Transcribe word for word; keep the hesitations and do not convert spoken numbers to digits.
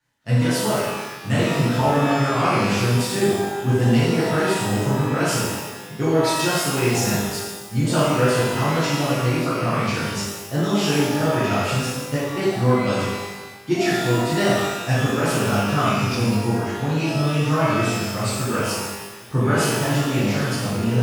And guess what? Now you can call them on your auto insurance too, with the Name Your Price tool from Progressive. It works just the way it sounds. You tell Progressive how much you want to pay for car insurance, and they'll show you coverage options that fit your budget. Get your quote today at Progressive dot com to join over twenty-eight million drivers who trust Progressive. Progressive Casualty Insurance Company.